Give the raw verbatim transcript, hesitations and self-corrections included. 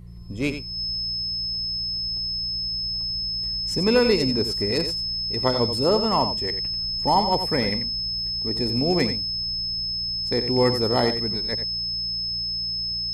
G. Similarly, in this case, if I observe an object from a frame which is moving, say towards the right with